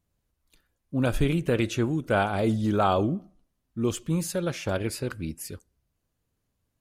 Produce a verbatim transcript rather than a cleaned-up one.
Una ferita ricevuta a Eylau lo spinse a lasciare il servizio.